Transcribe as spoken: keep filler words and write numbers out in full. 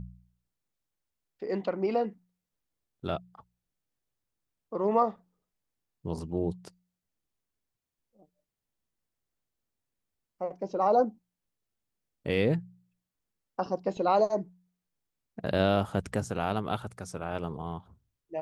في انتر ميلان. لا. روما. مظبوط. أخد كأس العالم. ايه. أخد كأس العالم. اخد كاس العالم اخد كاس العالم اه. لا